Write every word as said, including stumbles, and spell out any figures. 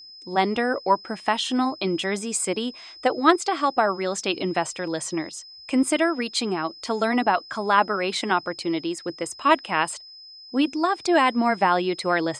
lender, or professional in Jersey City that wants to help our real estate investor listeners, consider reaching out to learn about collaboration opportunities with this podcast. We'd love to add more value to our listeners.